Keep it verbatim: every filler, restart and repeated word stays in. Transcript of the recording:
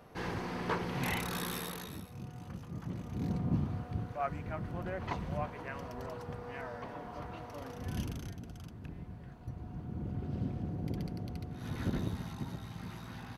Bob, you comfortable there? Because you can walk it down the rails narrow.